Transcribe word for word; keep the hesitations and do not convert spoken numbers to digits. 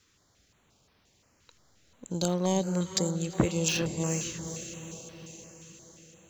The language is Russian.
да ладно ты не переживай